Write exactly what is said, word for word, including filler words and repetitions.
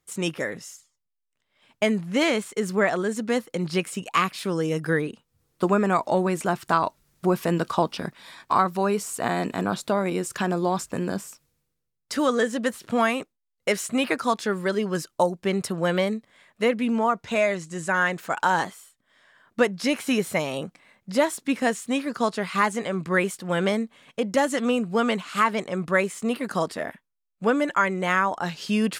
sneakers. And this is where Elizabeth and Jixie actually agree. The women are always left out within the culture. Our voice and, and our story is kind of lost in this. To Elizabeth's point, if sneaker culture really was open to women, there'd be more pairs designed for us. But Jixie is saying, just because sneaker culture hasn't embraced women, it doesn't mean women haven't embraced sneaker culture. Women are now a huge